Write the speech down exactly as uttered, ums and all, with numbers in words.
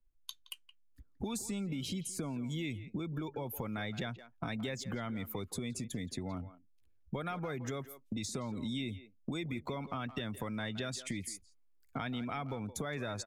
who sing di hit song "Ye" wey blow up for naija and get Grammy for twenty twenty-one. Burna Boy drop di song "Ye" wey become anthem for naija streets, and im album "Twice as